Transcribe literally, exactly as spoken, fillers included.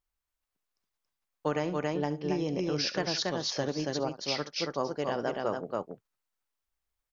Orain, langileen euskarazko zerbitzuak sortzeko aukera daukagu.